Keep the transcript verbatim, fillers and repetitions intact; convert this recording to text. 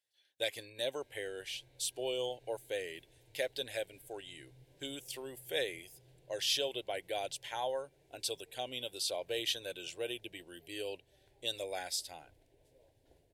that can never perish, spoil, or fade, kept in heaven for you, who through faith are shielded by God's power until the coming of the salvation that is ready to be revealed in the last time.